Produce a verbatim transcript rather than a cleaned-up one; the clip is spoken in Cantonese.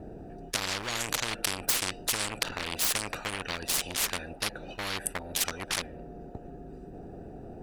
大灣區建設將提升區內市場的開放水平